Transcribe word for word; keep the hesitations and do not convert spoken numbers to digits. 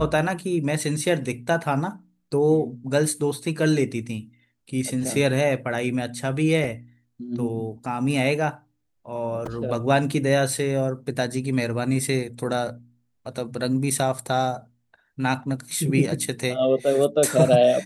होता है ना कि मैं सिंसियर दिखता था ना, तो हम्म। गर्ल्स दोस्ती कर लेती थी कि अच्छा। सिंसियर है, पढ़ाई में अच्छा भी है, हम्म। तो काम ही आएगा। और अच्छा। भगवान की दया से और पिताजी की मेहरबानी से थोड़ा मतलब रंग भी साफ था, नाक नक्श भी अच्छे थे हाँ वो तो वो तो खैर है।